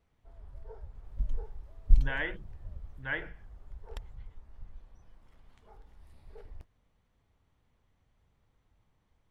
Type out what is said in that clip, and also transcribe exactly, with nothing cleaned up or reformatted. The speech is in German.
Nein, nein.